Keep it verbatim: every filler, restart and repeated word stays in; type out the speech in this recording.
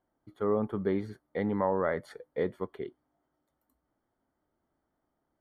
a Toronto-based animal rights advocate.